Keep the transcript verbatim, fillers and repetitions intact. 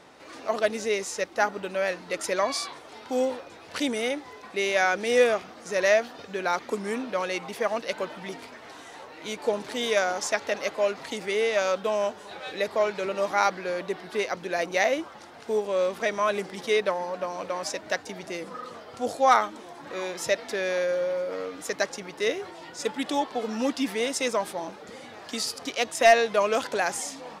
organisé cet arbre de Noël d'excellence pour primer les euh, meilleurs élèves de la commune dans les différentes écoles publiques, y compris euh, certaines écoles privées, euh, dont l'école de l'honorable député Abdoulaye Ndiaye, pour euh, vraiment l'impliquer dans, dans, dans cette activité. Pourquoi euh, cette, euh, cette activité? C'est plutôt pour motiver ces enfants qui, qui excellent dans leur classe.